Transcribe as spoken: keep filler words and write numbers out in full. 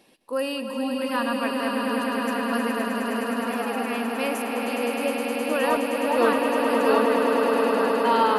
कोई घूमने जाना पड़ता है अपने दोस्तों के साथ मज़े करते करते, मैं स्कूटी लेके थोड़ा